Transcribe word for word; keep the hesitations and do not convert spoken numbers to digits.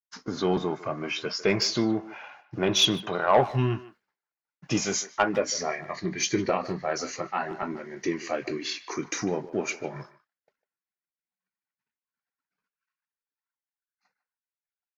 so, so vermischt ist. Denkst du, Menschen brauchen dieses Anderssein auf eine bestimmte Art und Weise von allen anderen, in dem Fall durch Kultur, Ursprung?